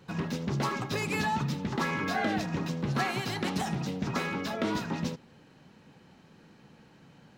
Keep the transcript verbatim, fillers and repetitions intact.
Pick it up, lay it in the gut.